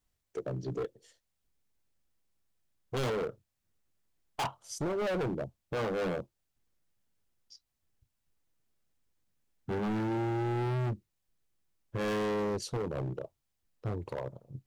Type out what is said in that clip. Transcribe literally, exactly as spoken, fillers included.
って感じで。うんうん。あ、砂があるんだ。うんうん。うーん。へえ、そうなんだ。なんか、